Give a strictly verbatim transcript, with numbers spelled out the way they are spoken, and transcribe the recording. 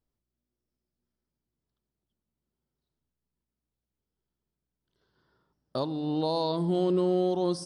الله نور